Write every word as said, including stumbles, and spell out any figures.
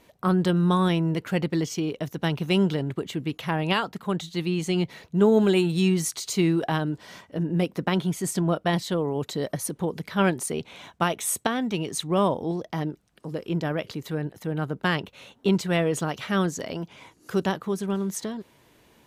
undermine the credibility of the Bank of England, which would be carrying out the quantitative easing normally used to um, make the banking system work better or to uh, support the currency, by expanding its role, um, although indirectly through an, through another bank, into areas like housing. Could that cause a run on sterling?